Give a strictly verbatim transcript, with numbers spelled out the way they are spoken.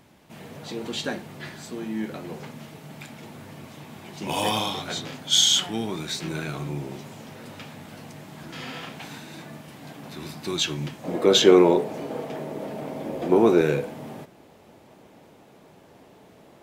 仕事したい、そういうあの人生があります。そうですね、あのどうでしょう、昔あの今まで